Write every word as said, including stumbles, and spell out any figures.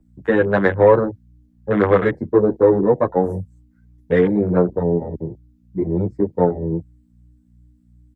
que es la mejor, el mejor equipo de toda Europa con Bellingham, con Vinicius, con